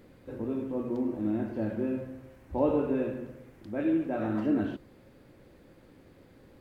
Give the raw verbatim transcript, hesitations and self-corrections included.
خدا به اون عنایت کرده، پا داده، ولی این دونده نشد.